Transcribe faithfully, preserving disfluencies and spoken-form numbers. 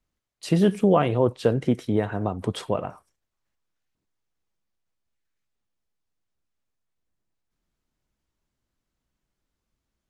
其实住完以后整体体验还蛮不错啦。